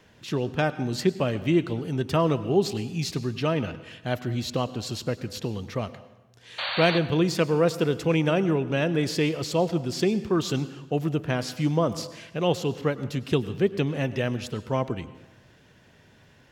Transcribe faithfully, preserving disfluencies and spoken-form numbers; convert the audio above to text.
Cheryl Patton was hit by a vehicle in the town of Wolseley, east of Regina, after he stopped a suspected stolen truck. Brandon police have arrested a twenty-nine-year-old man they say assaulted the same person over the past few months and also threatened to kill the victim and damage their property.